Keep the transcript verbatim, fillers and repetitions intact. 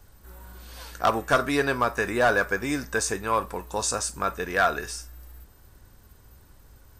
a buscar bienes materiales, a pedirte, Señor, por cosas materiales.